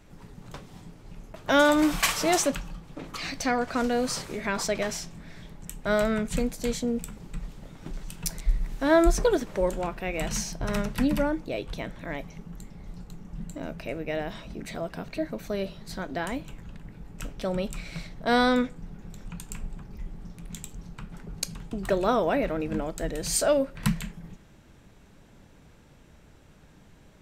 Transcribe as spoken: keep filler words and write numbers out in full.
Um, so yes, the tower condos, your house, I guess. Um, train station. Um, let's go to the boardwalk, I guess. Um, can you run? Yeah, you can. All right. Okay, we got a huge helicopter. Hopefully it's not die. Don't kill me. Um, glow. I don't even know what that is. So.